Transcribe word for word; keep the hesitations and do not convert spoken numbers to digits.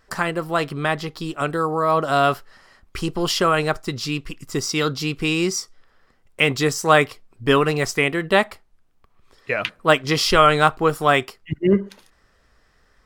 kind of like magic-y underworld of people showing up to G P to sealed G Ps and just like building a standard deck. Yeah. Like just showing up with like mm-hmm.